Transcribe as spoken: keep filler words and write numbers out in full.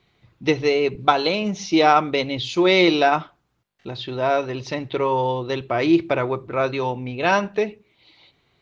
desde Valencia, Venezuela, la ciudad del centro del país para Web Radio Migrante,